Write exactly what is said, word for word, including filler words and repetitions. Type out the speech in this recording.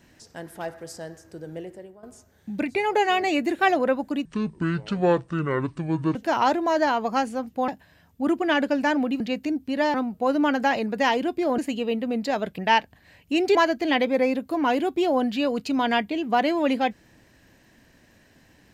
and five percent to the military ones. பிரிட்டனுடனான எதிர்கால உறவு குறித்து பேச்சுவார்த்தை நடத்துவதற்கு ஆறு மாத அவகாசம் போன உறுப்பு நாடுகள் தான் முடிவின் பிற போதுமானதா என்பதை ஐரோப்பிய ஒன்றியம் செய்ய வேண்டும் என்று அவர் கூறினார். இன்று மாதத்தில் நடைபெற இருக்கும் ஐரோப்பிய ஒன்றிய உச்சி மாநாட்டில் வரைவு வழிகாட்டு